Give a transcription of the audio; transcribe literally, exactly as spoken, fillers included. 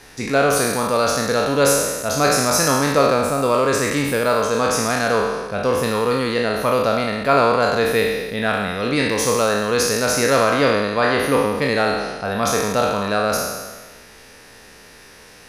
Sí, claro, en cuanto a las temperaturas, las máximas en aumento, alcanzando valores de quince grados de máxima en Haro, catorce en Logroño y en Alfaro, también en Calahorra, trece en Arnedo. El viento sopla del noreste en la sierra, variable en el valle, flojo en general, además de contar con heladas